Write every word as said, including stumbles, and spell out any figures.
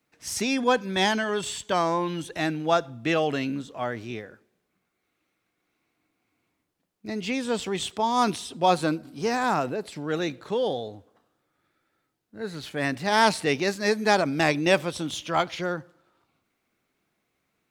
See what manner of stones and what buildings are here. And Jesus' response wasn't, yeah, that's really cool. This is fantastic. Isn't, isn't that a magnificent structure?